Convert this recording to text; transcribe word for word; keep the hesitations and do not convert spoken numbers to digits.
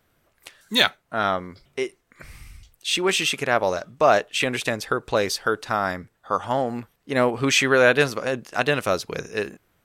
Yeah. Um, it. She wishes she could have all that, but she understands her place, her time, her home. You know, who she really identifies, identifies with. It,